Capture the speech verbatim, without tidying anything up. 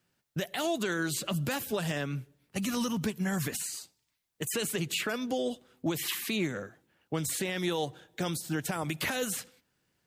the elders of Bethlehem, they get a little bit nervous. It says they tremble with fear when Samuel comes to their town because